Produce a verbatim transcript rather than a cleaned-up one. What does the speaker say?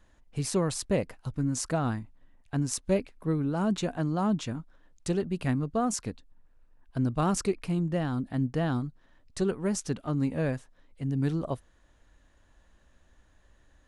He saw a speck up in the sky, and the speck grew larger and larger till it became a basket. And the basket came down and down till it rested on the earth in the middle of